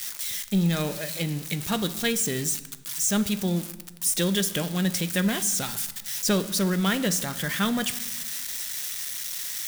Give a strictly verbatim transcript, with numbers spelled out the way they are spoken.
And, you know, in, in public places, some people still just don't want to take their masks off. So, so remind us, doctor, how much